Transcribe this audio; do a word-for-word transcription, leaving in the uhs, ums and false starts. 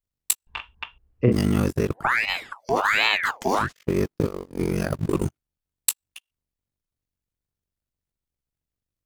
enyonyozi erikwera ya buru.